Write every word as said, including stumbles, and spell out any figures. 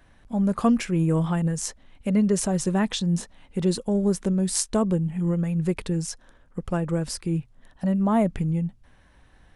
On the contrary, your highness, in indecisive actions it is always the most stubborn who remain victors, replied Raevsky, and in my opinion